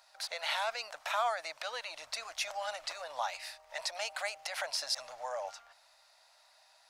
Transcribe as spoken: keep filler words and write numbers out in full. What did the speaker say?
in having the power, the ability to do what you want to do in life and to make great differences in the world.